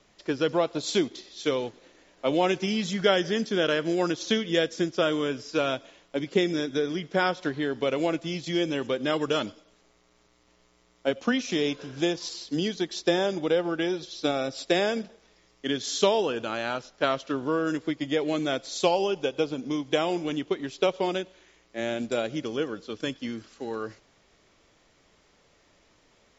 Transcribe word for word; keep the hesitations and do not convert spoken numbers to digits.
because I brought the suit. So I wanted to ease you guys into that. I haven't worn a suit yet since I was uh, I became the, the lead pastor here, but I wanted to ease you in there, but now we're done. I appreciate this music stand, whatever it is, uh, stand. It is solid. I asked Pastor Vern if we could get one that's solid, that doesn't move down when you put your stuff on it, and uh, he delivered. So thank you for